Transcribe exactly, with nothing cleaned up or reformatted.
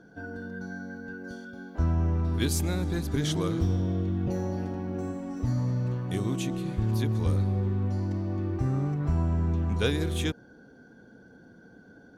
Весна опять пришла, и лучики тепла доверчиво